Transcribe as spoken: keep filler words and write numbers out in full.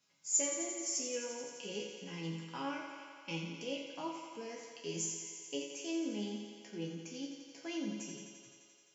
seven zero eight nine R and date of birth is eighteenth May twenty twenty.